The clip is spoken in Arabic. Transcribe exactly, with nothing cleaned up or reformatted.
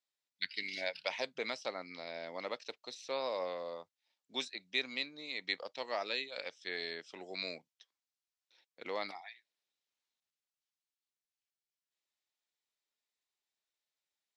لكن باحب مثلًا وأنا باكتب قصة جزء كبير منّي بيبقى طاغي عليّا في في الغموض، اللي هو أنا عايز